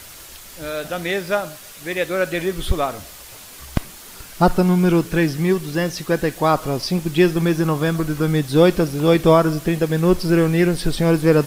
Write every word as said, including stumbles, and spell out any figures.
uh, da mesa, vereadora Derli Solaro. Ata número três mil duzentos e cinquenta e quatro, aos cinco dias do mês de novembro de dois mil e dezoito, às dezoito horas e trinta minutos, reuniram-se os senhores vereadores